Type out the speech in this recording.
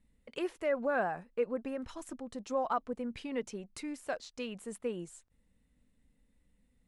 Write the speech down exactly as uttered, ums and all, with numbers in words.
If there were, it would be impossible to draw up with impunity two such deeds as these.